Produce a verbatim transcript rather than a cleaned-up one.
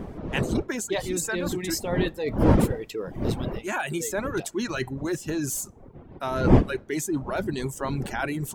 And he basically yeah, he was, it was when he started the Corpse Fairy tour. Is when they, yeah, and he they sent out a tweet like with his uh, like basically revenue from caddying for